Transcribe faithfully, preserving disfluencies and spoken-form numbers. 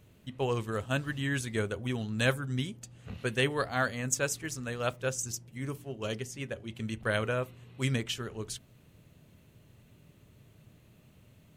people over a hundred years ago that we will never meet, but they were our ancestors, and they left us this beautiful legacy that we can be proud of. We make sure it looks